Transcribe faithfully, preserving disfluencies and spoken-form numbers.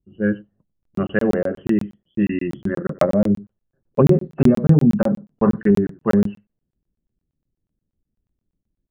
Entonces, no sé, voy a ver si, si, si me preparo ahí. Oye, quería preguntar, porque pues